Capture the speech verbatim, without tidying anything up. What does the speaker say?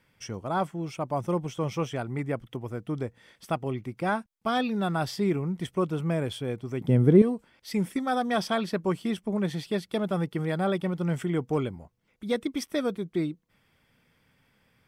δημοσιογράφους, από ανθρώπους των social media που τοποθετούνται στα πολιτικά, πάλι να ανασύρουν τις πρώτες μέρες του Δεκεμβρίου συνθήματα μιας άλλης εποχής που έχουν σε σχέση και με τα Δεκεμβριανά αλλά και με τον εμφύλιο πόλεμο. Γιατί πιστεύετε ότι